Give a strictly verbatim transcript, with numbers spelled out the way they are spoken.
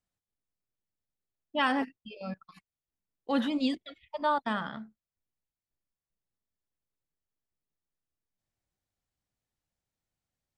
呀，他可以游泳，我觉得你怎么猜到的啊？